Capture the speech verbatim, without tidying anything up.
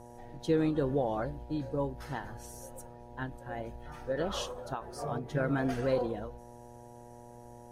During the war, he broadcast anti-British talks on German radio.